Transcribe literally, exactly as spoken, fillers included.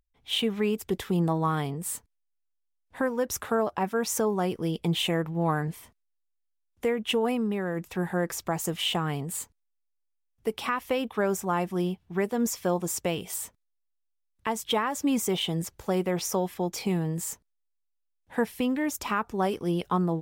She reads between the lines. Her lips curl ever so lightly in shared warmth. Their joy mirrored through her expressive shines. The cafe grows lively, rhythms fill the space. As jazz musicians play their soulful tunes, her fingers tap lightly on the